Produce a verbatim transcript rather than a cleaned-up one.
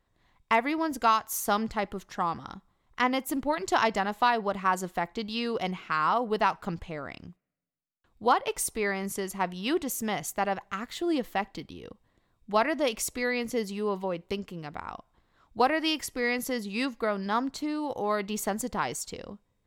Everyone's got some type of trauma, and it's important to identify what has affected you and how without comparing. What experiences have you dismissed that have actually affected you? What are the experiences you avoid thinking about? What are the experiences you've grown numb to or desensitized to?